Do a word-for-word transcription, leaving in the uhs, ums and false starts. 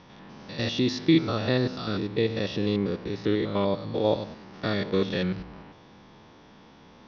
As she speaks, her hands are lifted, questioning the history of war and ocean.